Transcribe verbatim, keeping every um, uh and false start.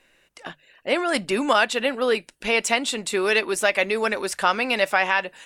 I didn't really do much. I didn't really pay attention to it. It was like I knew when it was coming, and if I had